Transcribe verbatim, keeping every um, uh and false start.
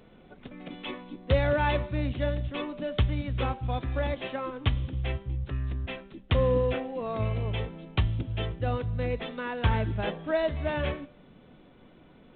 There I vision through the seas of oppression. Oh, oh, don't make my life a prison.